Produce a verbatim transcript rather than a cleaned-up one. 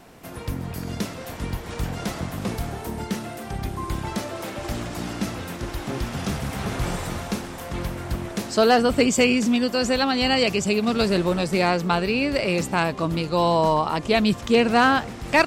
Son las doce y seis minutos de la mañana y aquí seguimos los del Buenos Días Madrid. Está conmigo aquí a mi izquierda Carlos